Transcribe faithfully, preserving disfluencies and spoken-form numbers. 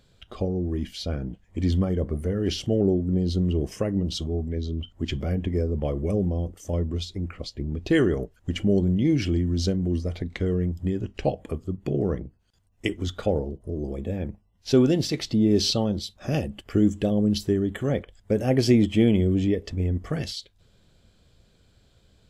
Coral reef sand. It is made up of various small organisms or fragments of organisms which are bound together by well-marked fibrous encrusting material, which more than usually resembles that occurring near the top of the boring. It was coral all the way down. So within sixty years science had proved Darwin's theory correct, but Agassiz Junior was yet to be impressed.